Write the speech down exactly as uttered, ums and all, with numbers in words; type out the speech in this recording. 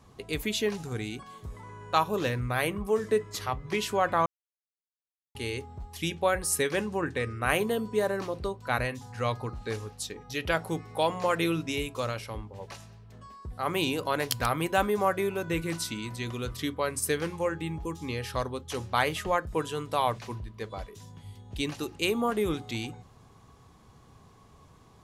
Efficient ধরি, তাহলে nine ভোল্টের ছাব্বিশ ওয়াট আওয়ারকে থ্রি পয়েন্ট সেভেন ভোল্টের নাইন অ্যাম্পিয়ারের মতো কারেন্ট ড্র করতে হচ্ছে, যেটা খুব কম মডিউল দিয়েই করা সম্ভব। আমি অনেক দামি দামি মডিউলও দেখেছি যেগুলো three point seven volt input নিয়ে সর্বোচ্চ বাইশ ওয়াট পর্যন্ত আউটপুট দিতে পারে, কিন্তু এই মডিউলটি